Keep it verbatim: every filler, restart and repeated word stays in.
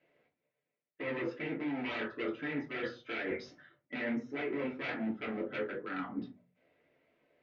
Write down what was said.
They have escaped being marked with transverse stripes and slightly flattened from the perfect round.